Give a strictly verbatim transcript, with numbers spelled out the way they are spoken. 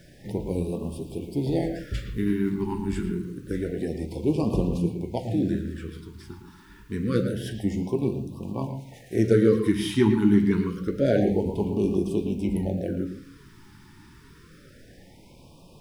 Pourquoi nous allons cette cartésien? Et bon, je vais d'ailleurs il y a des tas de gens qui ont fait un peu partout des, des choses comme ça. Mais moi, ce que je connais, vraiment, et d'ailleurs que si on ne les remarque pas, elles vont tomber définitivement dans le